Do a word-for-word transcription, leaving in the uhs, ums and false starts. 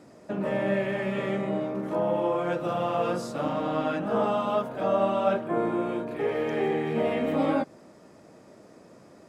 Name for the Son of God who came.